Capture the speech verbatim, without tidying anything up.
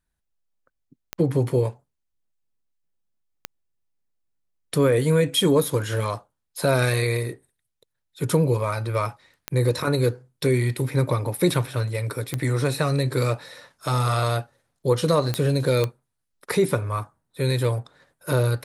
不不不，对，因为据我所知啊，在就中国吧，对吧？那个他那个对于毒品的管控非常非常严格。就比如说像那个呃，我知道的就是那个 K 粉嘛，就是那种。